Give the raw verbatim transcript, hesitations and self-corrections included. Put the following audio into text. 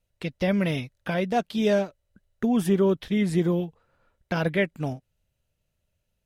કે તેમણે કાયદાકીય ટુ ઝીરો થ્રી ઝીરો ટાર્ગેટનો